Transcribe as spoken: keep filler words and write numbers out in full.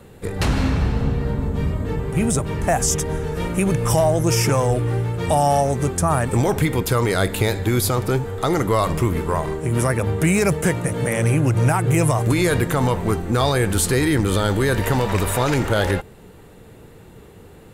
He was a pest. He would call the show all the time. The more people tell me I can't do something, I'm gonna go out and prove you wrong. He was like a bee at a picnic, man. He would not give up. We had to come up with, not only the stadium design, we had to come up with a funding package.